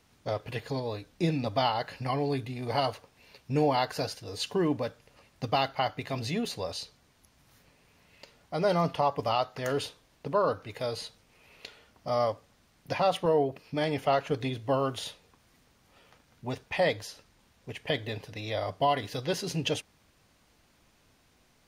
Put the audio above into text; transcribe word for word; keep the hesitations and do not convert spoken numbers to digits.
uh, particularly in the back, not only do you have no access to the screw, but the backpack becomes useless. And then on top of that, there's the bird, because uh, the Hasbro manufactured these birds with pegs, which pegged into the uh, body. So this isn't just